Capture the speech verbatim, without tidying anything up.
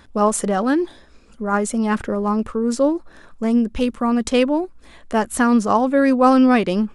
"Well," said Ellen, rising after a long perusal, laying the paper on the table, "that sounds all very well in writing,